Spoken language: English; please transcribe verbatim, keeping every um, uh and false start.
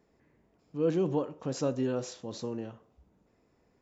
Virgil bought Quesadillas for Sonia